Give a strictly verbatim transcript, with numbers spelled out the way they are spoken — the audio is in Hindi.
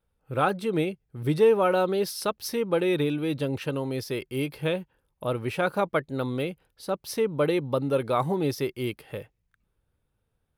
राज्य में विजयवाड़ा में सबसे बड़े रेलवे जंक्शनों में से एक है और विशाखापट्टनम में सबसे बड़े बंदरगाहों में से एक है।